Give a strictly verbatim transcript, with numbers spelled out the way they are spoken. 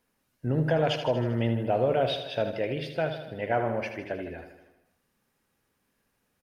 Nunca las comendadoras santiaguistas negaban hospitalidad.